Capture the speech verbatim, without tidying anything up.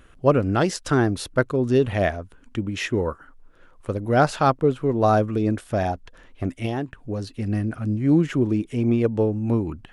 What a nice time Speckle did have, to be sure, for the grasshoppers were lively and fat, and Aunt was in an unusually amiable mood.